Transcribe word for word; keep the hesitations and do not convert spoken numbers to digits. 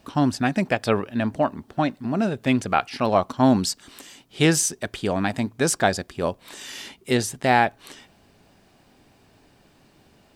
Holmes, and I think that's a, an important point. And one of the things about Sherlock Holmes, his appeal, and I think this guy's appeal, is that